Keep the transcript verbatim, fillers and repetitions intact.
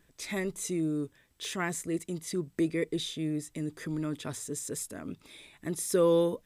tend to translate into bigger issues in the criminal justice system. And so